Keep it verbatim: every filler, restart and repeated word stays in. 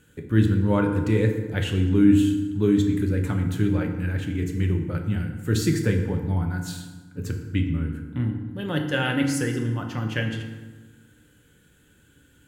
if Brisbane right at the death actually lose lose because they come in too late and it actually gets middled. But, you know, for a sixteen point line, that's that's a big move. Mm. We might, uh, next season, we might try and change